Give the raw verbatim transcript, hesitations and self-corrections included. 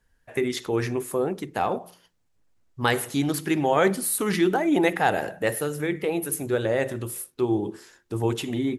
característica hoje no funk e tal, mas que nos primórdios surgiu daí, né, cara? Dessas vertentes, assim, do eletro, do, do, do Voltmix,